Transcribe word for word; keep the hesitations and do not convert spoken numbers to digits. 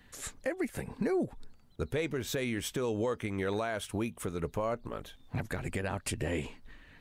Everything new. The papers say you're still working your last week for the department. I've got to get out today.